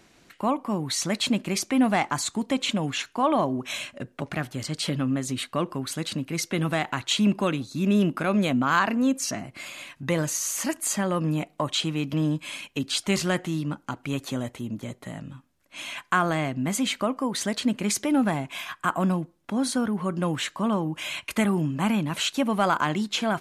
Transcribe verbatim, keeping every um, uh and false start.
Školkou slečny Crispinové a skutečnou školou, popravdě řečeno mezi školkou slečny Crispinové a čímkoliv jiným kromě márnice, byl srdcelomně očividný i čtyřletým a pětiletým dětem. Ale mezi školkou slečny Crispinové a onou pozoruhodnou školou, kterou Mary navštěvovala a líčila